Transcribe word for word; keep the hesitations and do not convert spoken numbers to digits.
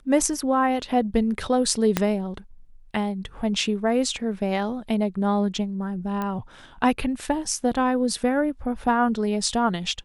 Missus Wyatt had been closely veiled, and when she raised her veil in acknowledging my bow, I confess that I was very profoundly astonished.